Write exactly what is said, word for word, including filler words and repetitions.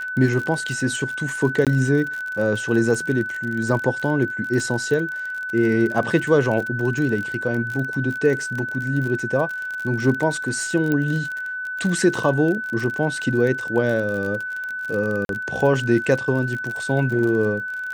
mais je pense qu'il s'est surtout focalisé euh, sur les aspects les plus importants, les plus essentiels. Et après, tu vois, genre, Bourdieu, il a écrit quand même beaucoup de textes, beaucoup de livres, et cetera. Donc je pense que si on lit tous ses travaux, je pense qu'il doit être ouais, euh, euh, proche des quatre-vingt-dix pour cent de,